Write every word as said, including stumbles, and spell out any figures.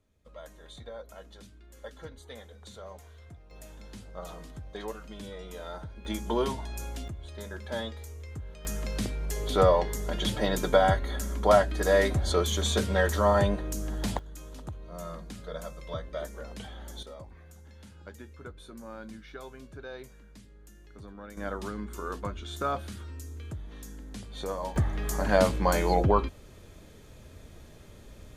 back there. See that? I just, I couldn't stand it. So um, they ordered me a uh, deep blue standard tank. So I just painted the back black today. So it's just sitting there drying. Um, gotta have the black background. So I did put up some uh, new shelving today because I'm running out of room for a bunch of stuff. So I have my little work